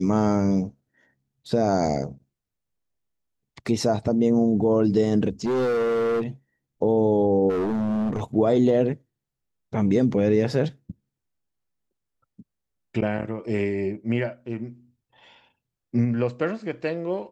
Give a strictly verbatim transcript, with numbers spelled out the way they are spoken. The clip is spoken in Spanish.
Man, o sea, quizás también un Golden Retriever o un Rottweiler también podría ser. Claro, eh, mira, em, mm, los perros que tengo